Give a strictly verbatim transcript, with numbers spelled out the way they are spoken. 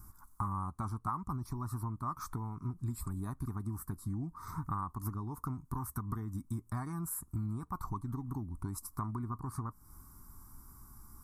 А та же Тампа начала сезон так, что ну, лично я переводил статью а, под заголовком «Просто Брэди и Арианс не подходят друг другу». То есть там были вопросы